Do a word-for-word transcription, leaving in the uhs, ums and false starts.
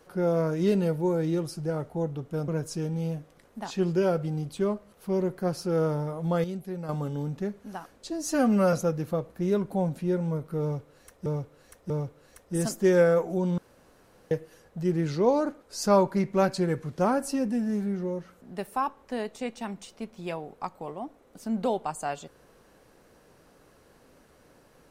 că e nevoie el să dea acordul pentru curățenie da. și îl dă ab initio, fără ca să mai intre în amănunte. Da. Ce înseamnă asta, de fapt? Că el confirmă că uh, este Sunt... un dirijor sau că îi place reputația de dirijor? De fapt, ceea ce am citit eu acolo, sunt două pasaje.